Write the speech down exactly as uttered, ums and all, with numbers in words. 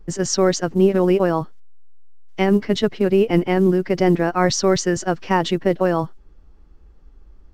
is a source of neoli oil. M. cajupudi and M. leucadendra are sources of cajupid oil.